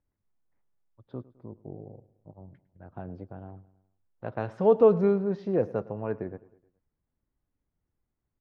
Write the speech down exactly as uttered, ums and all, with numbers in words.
ちょっとこう、うん、な感じかな。だから相当ずうずうしいやつだと思われてるけど、